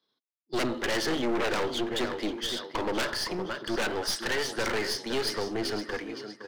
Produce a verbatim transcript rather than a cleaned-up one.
L'empresa lliurarà els objectius, com a màxim, durant els tres darrers dies del mes anterior.